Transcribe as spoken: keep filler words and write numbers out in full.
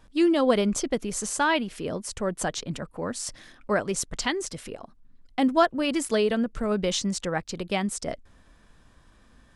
You know what antipathy society feels toward such intercourse, or at least pretends to feel, and what weight is laid on the prohibitions directed against it.